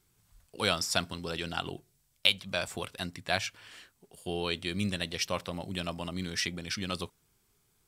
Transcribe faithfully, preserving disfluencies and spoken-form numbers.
olyan szempontból egy önálló egybefort entitás, hogy minden egyes tartalma ugyanabban a minőségben és ugyanazok